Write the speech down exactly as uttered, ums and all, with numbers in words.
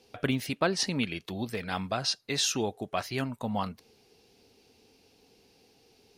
La principal similitud en ambas es su ocupación como antenas.